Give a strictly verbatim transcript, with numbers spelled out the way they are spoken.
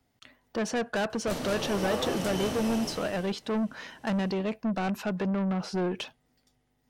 Deshalb gab es auf deutscher Seite Überlegungen zur Errichtung einer direkten Bahnverbindung nach Sylt.